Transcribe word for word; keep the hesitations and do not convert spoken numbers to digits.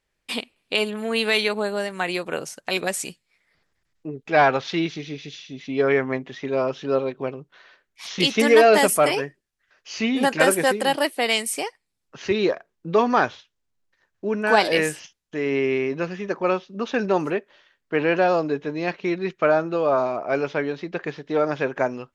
El muy bello juego de Mario Bros, algo así. Mm, claro, sí, sí, sí, sí, sí, sí, obviamente, sí lo, sí lo recuerdo. Sí, ¿Y sí he tú llegado a esa notaste? parte. Sí, claro que ¿Notaste otra sí. referencia? Sí, dos más. Una, ¿Cuál es? este, no sé si te acuerdas, no sé el nombre, pero era donde tenías que ir disparando a, a los avioncitos que se te iban acercando.